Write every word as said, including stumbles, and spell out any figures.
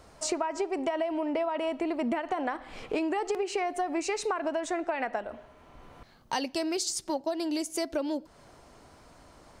शिवाजी विद्यालय मुंडेवाडी येथील विद्यार्थ्यांना इंग्रजी विषयाचं विशेष मार्गदर्शन करण्यात आलं। अल्केमिस्ट स्पोकन इंग्लिशचे प्रमुख